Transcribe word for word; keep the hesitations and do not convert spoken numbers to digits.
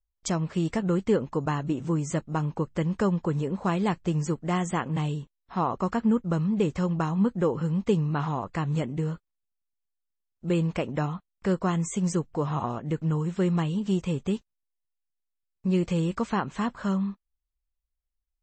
Trong khi các đối tượng của bà bị vùi dập bằng cuộc tấn công của những khoái lạc tình dục đa dạng này, họ có các nút bấm để thông báo mức độ hứng tình mà họ cảm nhận được. Bên cạnh đó, cơ quan sinh dục của họ được nối với máy ghi thể tích. Như thế có phạm pháp không?